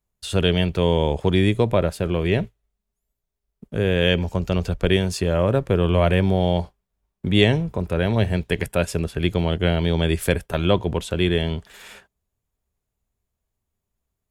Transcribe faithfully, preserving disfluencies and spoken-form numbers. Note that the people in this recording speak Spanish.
asesoramiento jurídico para hacerlo bien. Eh, hemos contado nuestra experiencia ahora, pero lo haremos bien, contaremos. Hay gente que está deseando salir, como el gran amigo Medifer, está loco por salir en